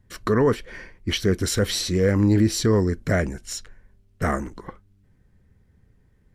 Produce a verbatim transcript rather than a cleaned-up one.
в кровь, и что это совсем не веселый танец танго.